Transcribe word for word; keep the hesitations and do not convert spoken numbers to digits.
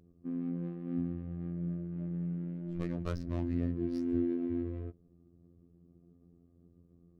Soyons bassement réalistes.